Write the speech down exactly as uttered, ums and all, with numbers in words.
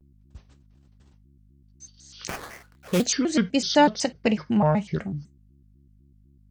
Хочу записаться к парикмахеру.